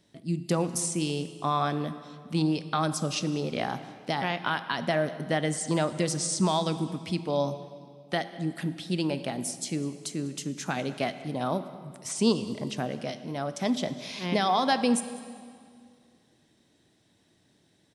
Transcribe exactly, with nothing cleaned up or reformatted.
you don't see on the on social media that right. I, I, that are, that is you know there's a smaller group of people that you're competing against to to to try to get you know seen and try to get you know attention. Right. Now all that being